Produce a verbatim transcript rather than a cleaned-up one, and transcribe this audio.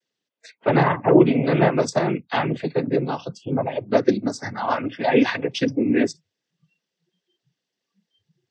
فانا هقول ان انا مثلا اعمل في قد ان اخد في ملاعب بدل مثلا او اعمل في اي حاجه تشد الناس